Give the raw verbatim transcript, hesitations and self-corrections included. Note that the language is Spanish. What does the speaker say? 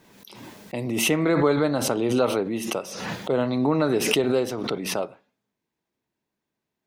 En diciembre vuelven a salir las revistas, pero ninguna de izquierda es autorizada.